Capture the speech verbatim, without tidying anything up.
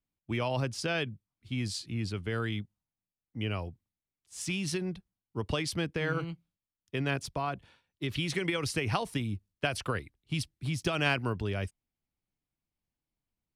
we all had said he's he's a very, you know, seasoned replacement there mm-hmm. in that spot. If he's going to be able to stay healthy, that's great. He's he's done admirably, I think.